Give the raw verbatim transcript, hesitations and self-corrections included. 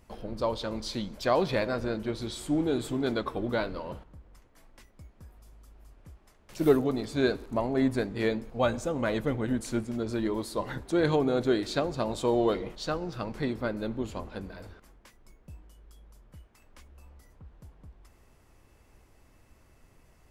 红糟香气，嚼起来那真的就是酥嫩酥嫩的口感哦。这个如果你是忙了一整天，晚上买一份回去吃，真的是有爽。最后呢，就以香肠收尾，香肠配饭能不爽很难。